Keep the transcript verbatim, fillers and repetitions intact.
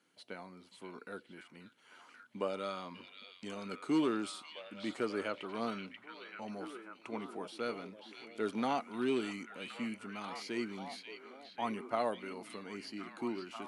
down is for air conditioning. But, um, you know, in the coolers, because they have to run almost twenty-four seven, there's not really a huge amount of savings on your power bill from A C to coolers.